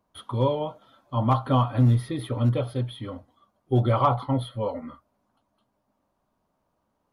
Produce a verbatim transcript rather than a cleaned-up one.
score en marquant un essai sur interception, O'Gara transforme.